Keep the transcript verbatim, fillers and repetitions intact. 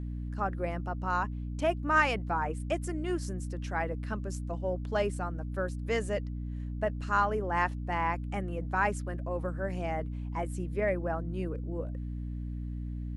called Grandpapa. "Take my advice. It's a nuisance to try to compass the whole place on the first visit." But Polly laughed back, and the advice went over her head, as he very well knew it would.